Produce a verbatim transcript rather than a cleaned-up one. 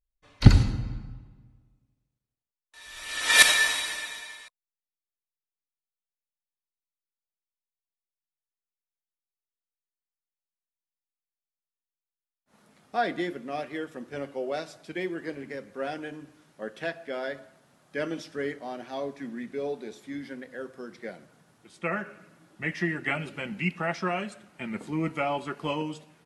Hi, David Knott here from Pinnacle West. Today we're going to get Brandon, our tech guy, demonstrate on how to rebuild this Fusion air purge gun. To start, make sure your gun has been depressurized and the fluid valves are closed